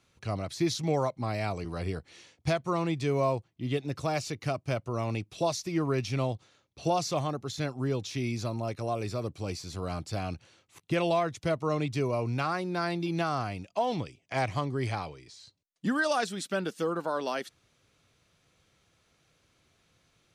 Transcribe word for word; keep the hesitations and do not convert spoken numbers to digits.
coming up. See, this is more up my alley right here. Pepperoni Duo. You're getting the classic cup pepperoni plus the original plus one hundred percent real cheese, unlike a lot of these other places around town. Get a large Pepperoni Duo, nine ninety-nine, only at Hungry Howie's. You realize we spend a third of our life